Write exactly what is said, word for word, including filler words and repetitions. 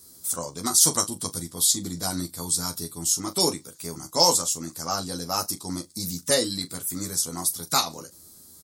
frode, ma soprattutto per i possibili danni causati ai consumatori, perché una cosa sono i cavalli allevati come i vitelli per finire sulle nostre tavole,